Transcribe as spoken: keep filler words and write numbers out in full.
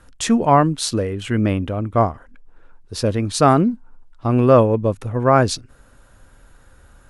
two armed slaves remained on guard. The setting sun hung low above the horizon.